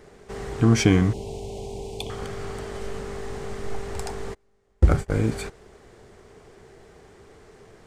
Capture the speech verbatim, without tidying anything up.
Your machine. F eight.